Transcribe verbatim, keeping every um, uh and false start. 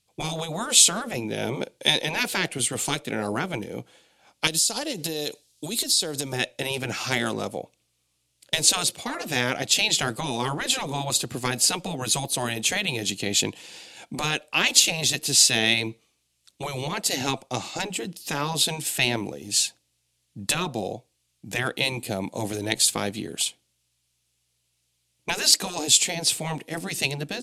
while we were serving them, and, and that fact was reflected in our revenue, I decided that we could serve them at an even higher level. And so as part of that, I changed our goal. Our original goal was to provide simple results-oriented trading education, but I changed it to say we want to help one hundred thousand families double their income over the next five years. Now, this goal has transformed everything in the business.